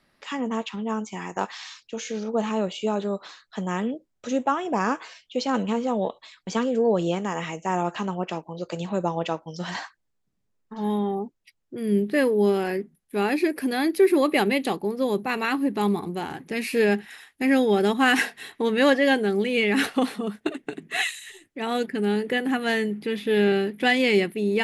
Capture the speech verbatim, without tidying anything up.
看着他成长起来的，就是如果他有需要，就很难不去帮一把。就像你看，像我，我相信如果我爷爷奶奶还在的话，看到我找工作，肯定会帮我找工作的。哦，嗯，对，我主要是可能就是我表妹找工作，我爸妈会帮忙吧，但是但是我的话，我没有这个能力，然后然后可能跟他们就是专业也不一样。